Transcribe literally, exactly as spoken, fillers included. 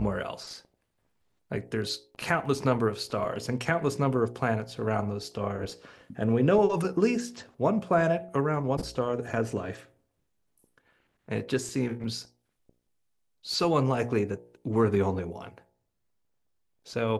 somewhere else. Like there's countless number of stars and countless number of planets around those stars. And we know of at least one planet around one star that has life. And it just seems so unlikely that we're the only one. So